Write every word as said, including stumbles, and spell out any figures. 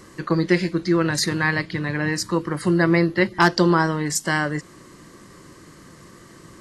El Comité Ejecutivo Nacional, a quien agradezco profundamente, ha tomado esta decisión.